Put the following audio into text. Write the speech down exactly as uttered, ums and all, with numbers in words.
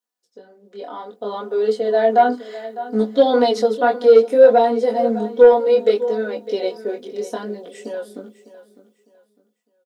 bir an falan böyle şeylerden mutlu olmaya çalışmak gerekiyor ve bence hani mutlu olmayı beklememek gerekiyor gibi. Sen ne düşünüyorsun?